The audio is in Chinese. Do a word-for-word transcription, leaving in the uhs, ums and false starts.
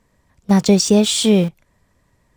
那这些事